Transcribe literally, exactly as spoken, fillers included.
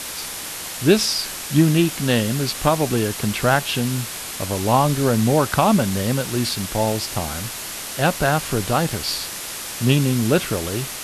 This unique name is probably a contraction of a longer and more common name, at least in Paul's time, Epaphroditus, meaning literally